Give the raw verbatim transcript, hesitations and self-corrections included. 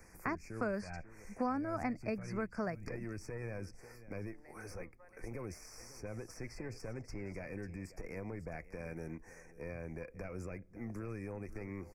At sure first, guano and eggs were collected. You were saying as I think it was like I think I was seven, sixteen or seventeen and got introduced to Amway back then, and and that was like really the only thing